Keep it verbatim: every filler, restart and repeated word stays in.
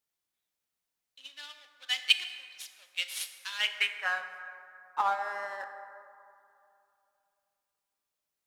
You know, when I think of Hocus Pocus, I think of our